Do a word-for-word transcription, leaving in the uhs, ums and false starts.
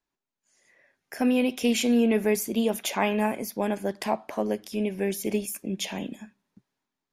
Communication University of China is one of the top public universities in China.